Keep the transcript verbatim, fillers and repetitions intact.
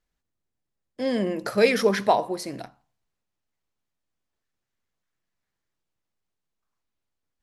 嗯，可以说是保护性的。